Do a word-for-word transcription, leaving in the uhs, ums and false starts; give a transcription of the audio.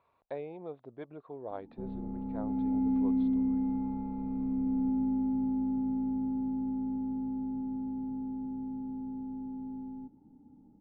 Aim of the biblical writers in recounting the flood story.